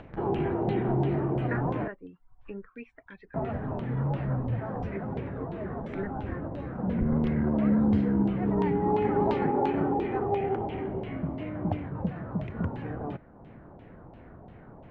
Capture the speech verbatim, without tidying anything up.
Sound study increased agitation.